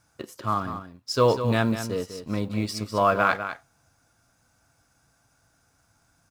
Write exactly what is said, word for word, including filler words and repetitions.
its time. Zork Nemesis made use of live action.